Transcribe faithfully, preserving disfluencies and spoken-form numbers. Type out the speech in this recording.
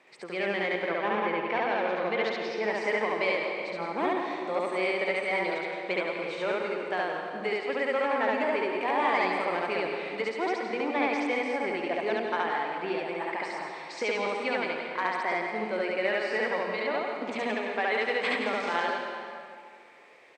Estuvieron en el programa dedicado a los bomberos quisiera ser bombero. Es normal, doce, trece años. Pero que Jordi Hurtado, después de toda una vida dedicada a la información, después de una extensa dedicación a la alegría de la casa, se emocione hasta el punto de querer ser bombero, ya no me parece tan normal.